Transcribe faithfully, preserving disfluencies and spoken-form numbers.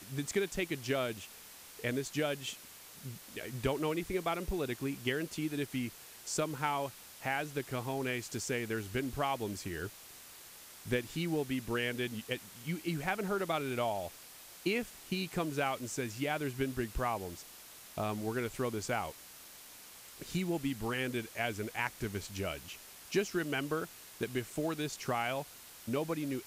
it's going to take a judge, and this judge, I don't know anything about him politically, guarantee that if he somehow has the cojones to say there's been problems here, that he will be branded. You, you haven't heard about it at all. If he comes out and says, yeah, there's been big problems, um, we're going to throw this out, he will be branded as an activist judge. Just remember that before this trial, nobody knew